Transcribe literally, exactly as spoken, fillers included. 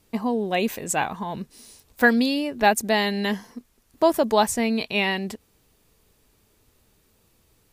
My whole life is at home. For me, that's been both a blessing and